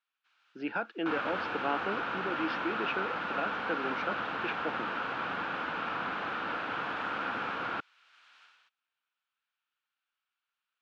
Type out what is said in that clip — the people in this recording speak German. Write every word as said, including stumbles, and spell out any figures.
Sie hat in der Aussprache über die schwedische Ratspräsidentschaft gesprochen.